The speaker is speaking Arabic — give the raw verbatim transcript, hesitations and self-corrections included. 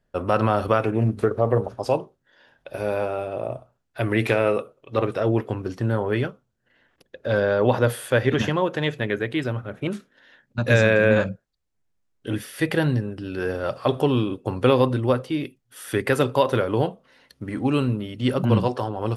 بعد ما بعد هجوم بيرل هاربر ما حصل، آه، امريكا ضربت اول قنبلتين نوويه، آه، واحده في كده. هيروشيما والتانيه في ناجازاكي زي ما احنا عارفين. ناكازاكي نعم. آه، الفكره ان ال- القوا القنبله لغايه دلوقتي في كذا لقاء طلع لهم بيقولوا ان دي اكبر امم غلطه هم عملوها